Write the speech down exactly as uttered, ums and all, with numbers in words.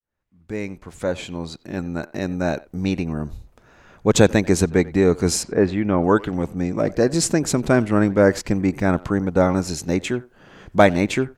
being professionals in the in that meeting room, which I think is a big deal because, as you know, working with me, like I just think sometimes running backs can be kind of prima donnas as nature, by nature.